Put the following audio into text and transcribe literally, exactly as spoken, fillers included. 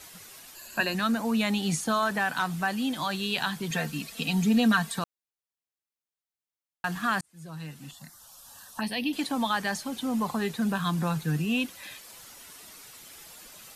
بله، نام او یعنی عیسی در اولین آیه عهد جدید که انجیل متی هست ظاهر میشه. پس اگه کتاب مقدس هاتون رو با خودتون به همراه دارید،